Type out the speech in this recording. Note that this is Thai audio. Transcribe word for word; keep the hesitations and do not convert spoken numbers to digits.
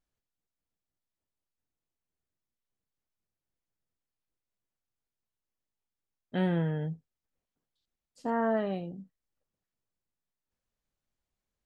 อืมใช่